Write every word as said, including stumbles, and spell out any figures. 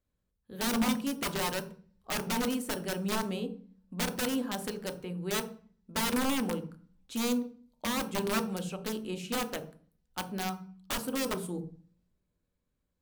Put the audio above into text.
غیر ملکی تجارت اور بحری سرگرمیوں میں برتری حاصل کرتے ہوئے بیرون ملک چین اور جنوب مشرقی ایشیا تک اپنا اثر و رسوخ